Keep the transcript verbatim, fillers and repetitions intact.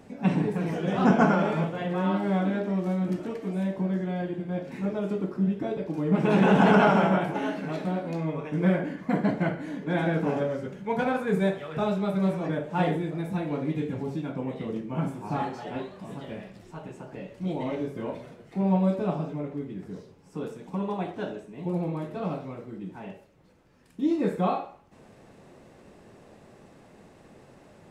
ありがとうございます。ありがとうございます。ちょっとね、これぐらい上げてね、なんならちょっと首かいた子もいますね。また、うん、ね、ね、ありがとうございます。もう必ずですね、楽しませますので、はい、ぜひですね、最後まで見てってほしいなと思っております。さあ、さて、さて、さて、もうあれですよ。このままいったら始まる空気ですよ。そうですね。このままいったらですね。このままいったら始まる空気です。はい。いいですか？